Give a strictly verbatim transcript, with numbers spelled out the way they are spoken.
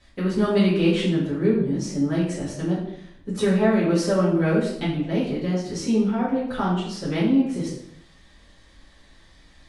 There was no mitigation of the rudeness in Lake's estimate, that Sir Harry was so engrossed and elated as to seem hardly conscious of any existence.